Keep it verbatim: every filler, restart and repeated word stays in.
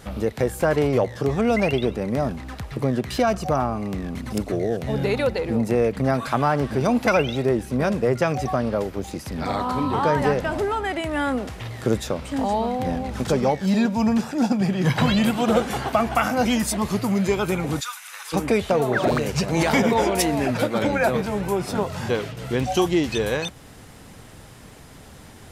이제 뱃살이 옆으로 흘러내리게 되면 그건 이제 피하 지방이고 어, 내려 내려. 이제 그냥 가만히 그 형태가 유지돼 있으면 내장 지방이라고 볼 수 있습니다. 아, 그러니까 아, 이제 약간 흘러내리면 그렇죠. 네. 그러니까 옆 일부는 흘러내리고 일부는 빵빵하게 있으면 그것도 문제가 되는 거죠? 섞여 있다고 보시면 되죠. 한꺼번에 있는 지방이죠. 한꺼번에 안 좋은 거죠. 네, 왼쪽이 이제